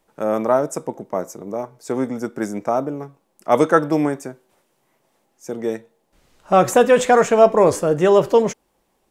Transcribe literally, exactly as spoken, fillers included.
Э, нравится покупателям, да? Все выглядит презентабельно. А вы как думаете, Сергей? А, кстати, очень хороший вопрос. Дело в том, что